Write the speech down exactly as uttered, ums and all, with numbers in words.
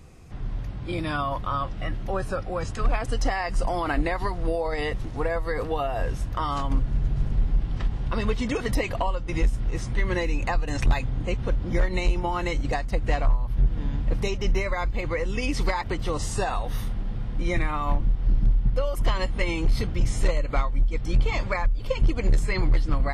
You know, um, and or, it's a, or it still has the tags on. I never wore it, whatever it was. Um, I mean, but you do have to take all of the dis discriminating evidence, like they put your name on it, you got to take that off. Mm-hmm. If they did their wrap paper, at least wrap it yourself. You know, those kind of things should be said about regifting. You can't wrap, you can't keep it in the same original wrap.